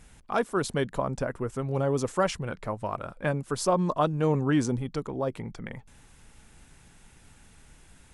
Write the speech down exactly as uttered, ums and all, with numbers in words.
I first made contact with him when I was a freshman at Calvada, and for some unknown reason he took a liking to me.